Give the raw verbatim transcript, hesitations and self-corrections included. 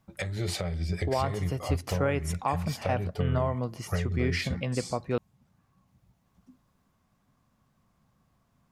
Quantitative traits often have a normal distribution in the population.